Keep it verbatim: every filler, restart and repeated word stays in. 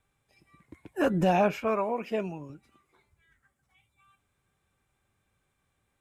A Dda Ɛacur ɣur-k amur.